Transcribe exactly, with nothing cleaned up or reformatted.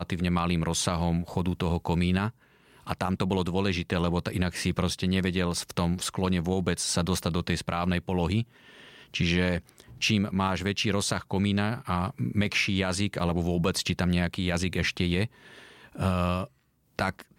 relatívne malým rozsahom chodu toho komína. A tam to bolo dôležité, lebo inak si proste nevedel v tom sklone vôbec sa dostať do tej správnej polohy. Čiže čím máš väčší rozsah komína a mäkší jazyk, alebo vôbec, či tam nejaký jazyk ešte je, uh, tak